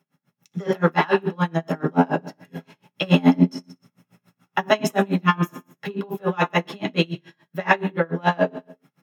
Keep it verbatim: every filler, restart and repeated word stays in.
that they're valuable and that they're loved. And I think so many times people feel like they can't be valued or loved